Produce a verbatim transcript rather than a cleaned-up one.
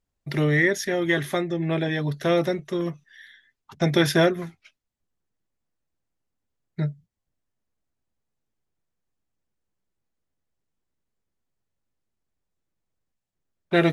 controversia o que al fandom no le había gustado tanto, tanto ese álbum. No. Claro,